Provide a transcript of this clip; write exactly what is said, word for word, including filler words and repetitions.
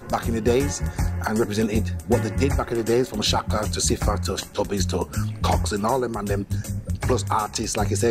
back in the days and represented what they did back in the days, from Shaka to Sifa to Tubbies to Cox and all them and them, plus artists, like I said.